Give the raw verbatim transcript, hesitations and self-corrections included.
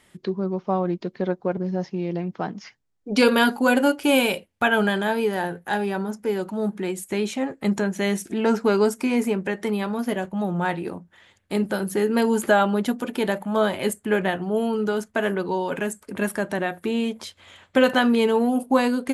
¿Tu juego favorito que recuerdes así de la infancia? Yo me acuerdo que para una Navidad habíamos pedido como un PlayStation, entonces los juegos que siempre teníamos era como Mario. Entonces me gustaba mucho porque era como explorar mundos para luego res- rescatar a Peach. Pero también hubo un juego que